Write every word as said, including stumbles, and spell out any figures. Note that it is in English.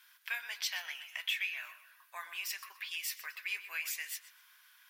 Vermicelli, a trio, or musical piece for three voices,